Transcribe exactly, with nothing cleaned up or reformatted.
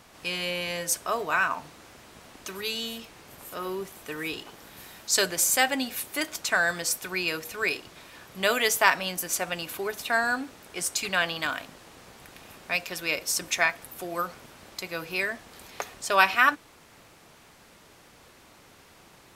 is, oh wow, three oh three. So the seventy-fifth term is three oh three. Notice that means the seventy-fourth term is two ninety-nine, right? Because we subtract four to go here. So I have